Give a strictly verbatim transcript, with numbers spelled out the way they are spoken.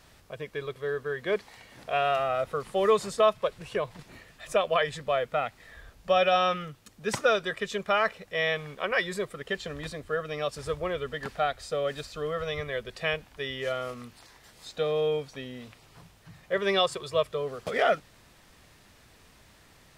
I think they look very, very good uh, for photos and stuff, but you know, that's not why you should buy a pack. But um, this is the, their kitchen pack, and I'm not using it for the kitchen, I'm using it for everything else. It's one of their bigger packs, so I just threw everything in there. The tent, the um, stove, the everything else that was left over. Oh yeah,